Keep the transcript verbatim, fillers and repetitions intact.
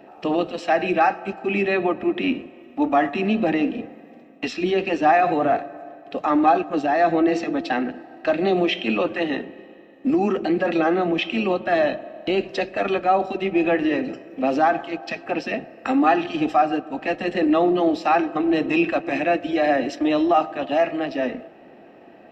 तो वो तो सारी रात भी खुली रहे वो टूटी, वो बाल्टी नहीं भरेगी, इसलिए कि जाया हो रहा है। तो अमाल को जाया होने से बचाना, करने मुश्किल होते हैं, नूर अंदर लाना मुश्किल होता है। एक चक्कर लगाओ खुद ही बिगड़ जाएगा, बाजार के एक चक्कर से अमाल की हिफाजत। वो कहते थे नौ नौ साल हमने दिल का पहरा दिया है, इसमें अल्लाह का गैर न जाए।